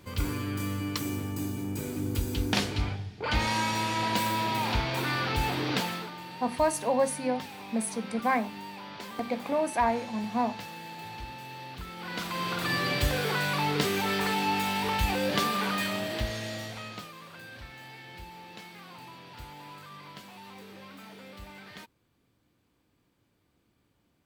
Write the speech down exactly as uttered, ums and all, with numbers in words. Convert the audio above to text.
Her first overseer, Mister Divine, kept a close eye on her.